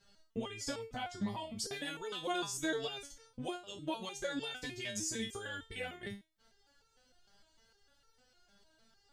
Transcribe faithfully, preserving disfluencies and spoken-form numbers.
what he's done with Patrick Mahomes, and then really what else is there left? What what was there left in Kansas City for Eric Bieniemy?